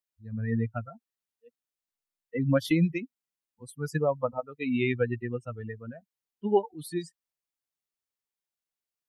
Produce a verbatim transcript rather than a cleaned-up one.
ये मैंने ये देखा था, एक मशीन थी, उसमें सिर्फ आप बता दो कि ये वेजिटेबल्स अवेलेबल है, तो वो उसी